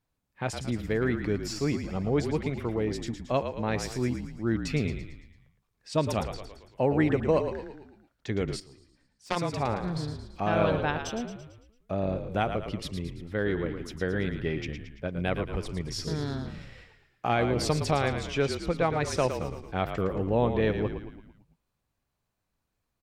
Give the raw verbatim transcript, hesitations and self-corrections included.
has to be very good sleep, and I'm always looking for ways to up my sleep routine. Sometimes I'll read a book to go to sleep. Sometimes mm-hmm. I'll... The Bachelor? Uh, that book keeps me very awake. It's very engaging. That never puts me to sleep. Mm. I will sometimes just put down my cell phone after a long day of looking.